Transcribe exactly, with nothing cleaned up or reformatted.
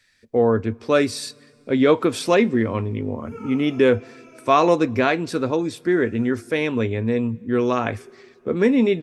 or to place a yoke of slavery on anyone. You need to follow the guidance of the Holy Spirit in your family and in your life. But many need